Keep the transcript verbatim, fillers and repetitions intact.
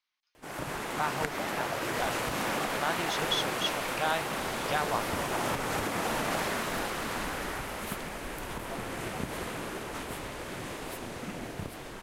八號風球嚟緊，馬料水水泉街而家橫風。